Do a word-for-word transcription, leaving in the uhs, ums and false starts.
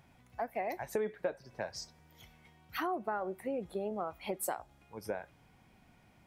Okay. I say we put that to the test. How about we play a game of heads up? What's that?